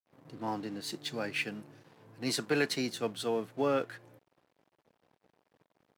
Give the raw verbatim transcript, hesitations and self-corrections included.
demanding the situation, and his ability to absorb work